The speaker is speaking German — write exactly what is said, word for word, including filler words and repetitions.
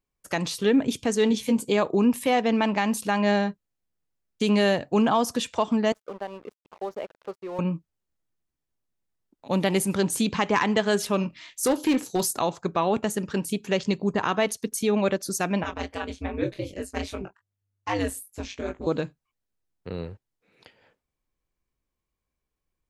ganz schlimm. Ich persönlich finde es eher unfair, wenn man ganz lange Dinge unausgesprochen lässt und dann ist die große Explosion. Und dann ist im Prinzip, hat der andere schon so viel Frust aufgebaut, dass im Prinzip vielleicht eine gute Arbeitsbeziehung oder Zusammenarbeit gar nicht mehr möglich ist, weil schon alles zerstört wurde. Hm.